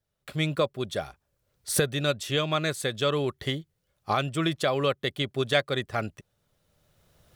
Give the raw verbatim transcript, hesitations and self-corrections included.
ଲକ୍ଷ୍ମୀଙ୍କ ପୂଜା, ସେଦିନ ଝିଅମାନେ ଶେଯରୁ ଉଠି, ଆଞ୍ଜୁଳି ଚାଉଳ ଟେକି ପୂଜା କରିଥାନ୍ତି ।